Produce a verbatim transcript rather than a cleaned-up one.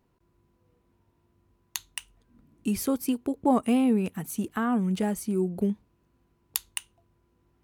Ìsọtí púpọ̀ ẹ̀rin àti àrún já sí ogún.